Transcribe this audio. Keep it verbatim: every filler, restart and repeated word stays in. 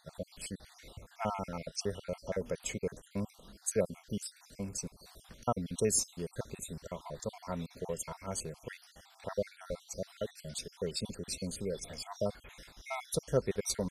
然后就是啊结合还有本区的自然地形风景。那我们这次也特别请到好中华民国茶花协会、台湾的茶花遗产协会新竹县区的采茶班。那最特别的是我们